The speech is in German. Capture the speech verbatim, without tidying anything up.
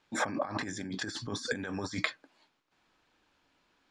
Von Antisemitismus in der Musik.